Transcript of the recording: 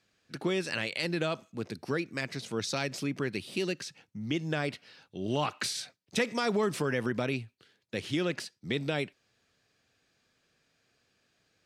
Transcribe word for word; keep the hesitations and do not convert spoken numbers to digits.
the quiz, and I ended up with the great mattress for a side sleeper, the Helix Midnight Luxe. Take my word for it, everybody. The Helix Midnight